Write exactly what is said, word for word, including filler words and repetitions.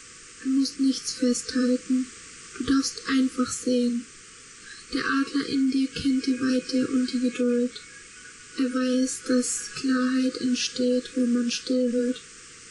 Du musst nichts festhalten, du darfst einfach sehen. Der Adler in dir kennt die Weite und die Geduld. Er weiß, dass Klarheit entsteht, wenn man still wird.